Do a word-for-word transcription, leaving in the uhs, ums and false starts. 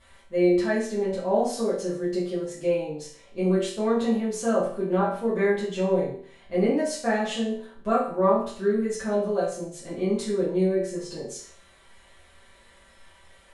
They enticed him into all sorts of ridiculous games, in which Thornton himself could not forbear to join, and in this fashion Buck romped through his convalescence and into a new existence.